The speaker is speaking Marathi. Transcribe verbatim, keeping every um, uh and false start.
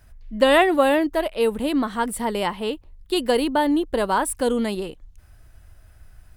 दळणवळण तर एवढे महाग झाले आहे की गरिबांनी प्रवास करू नये.